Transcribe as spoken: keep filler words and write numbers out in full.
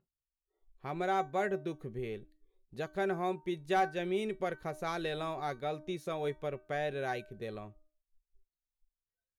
हमरा बड़ दुख भेल जखन हम पिज्जा जमीन पर खसा लेलहुँ आ गलतीसँ ओहि पर पैर राखि देलहुँ।